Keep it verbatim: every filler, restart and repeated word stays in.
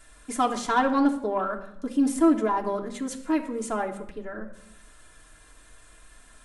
He saw the shadow on the floor, looking so draggled, and she was frightfully sorry for Peter.